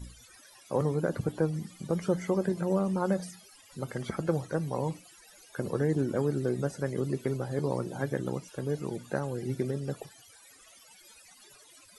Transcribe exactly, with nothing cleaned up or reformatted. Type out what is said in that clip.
أول ما بدأت كنت بنشر شغلي اللي هو مع نفسي، ما كانش حد مهتم. اه كان قليل الأول اللي مثلا يقول لي كلمة حلوة ولا حاجة، اللي هو استمر وبتاع ويجي منك.